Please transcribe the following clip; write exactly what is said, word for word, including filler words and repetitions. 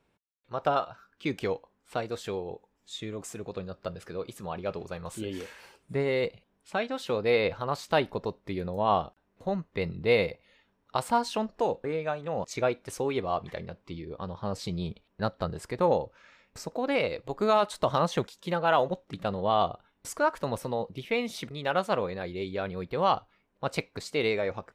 また急遽サイドショーを収録することになったんですけど、いつもありがとうございます。いえいえ。で、サイドショーで話したいことっていうのは、本編でアサーションと例外の違いってそういえばみたいなっていうあの話になったんですけど、そこで僕がちょっと話を聞きながら思っていたのは、少なくともそのディフェンシブにならざるを得ないレイヤーにおいては、まあ、チェックして例外を吐く。